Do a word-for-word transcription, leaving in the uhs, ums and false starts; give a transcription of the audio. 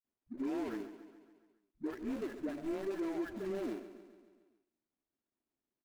Glory. Your edicts are handed over to me.